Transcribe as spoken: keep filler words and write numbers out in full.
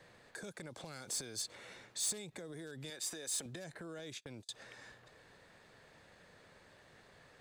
cooking appliances, sink over here against this, some decorations.